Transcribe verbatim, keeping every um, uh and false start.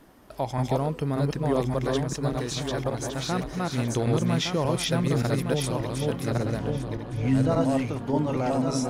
Ohangaron tumani tibbiyot birlashmasi markaziy shaharchasida ham men donorman shiori ishlamiga qarab sog'liqni o'tkazadi. Yuzdan ortiq donorlarimiz